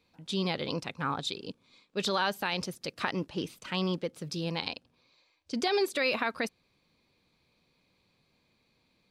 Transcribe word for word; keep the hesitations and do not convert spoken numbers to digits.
gene editing technology, which allows scientists to cut and paste tiny bits of D N A. To demonstrate how CRISPR